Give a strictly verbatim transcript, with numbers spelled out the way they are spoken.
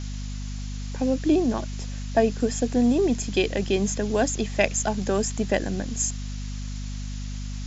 Probably not, but it could certainly mitigate against the worst effects of those developments.